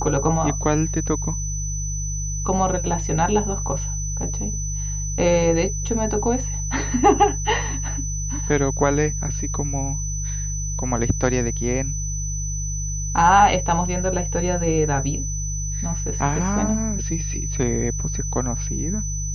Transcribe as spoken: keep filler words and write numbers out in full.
Colo- ¿Y cómo, cuál te tocó? cómo relacionar las dos cosas, ¿cachai? Eh, de hecho, me tocó ese. Pero cuál es así como, como la historia de quién. Ah, estamos viendo la historia de David. No sé si te suena. Ah, sí, sí, sí, pues sí es conocida.